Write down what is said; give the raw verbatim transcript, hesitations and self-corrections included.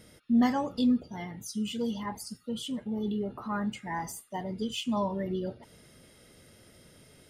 Metal implants usually have sufficient radio contrast that additional radio